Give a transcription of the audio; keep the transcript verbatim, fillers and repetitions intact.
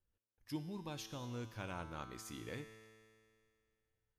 Cumhurbaşkanlığı kararnamesiyle